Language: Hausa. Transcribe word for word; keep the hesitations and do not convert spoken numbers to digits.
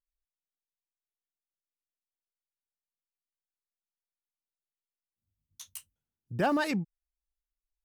Dama ib